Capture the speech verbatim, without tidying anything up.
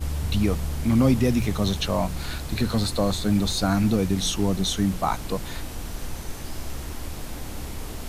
Dio, non ho idea di che cosa c'ho, di che cosa sto, sto indossando e del suo, del suo impatto.